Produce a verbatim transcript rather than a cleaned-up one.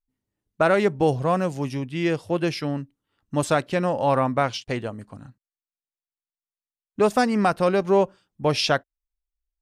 برای بحران وجودی خودشون مسکن و آرام بخش پیدا میکنن. لطفاً این مطالب رو با شک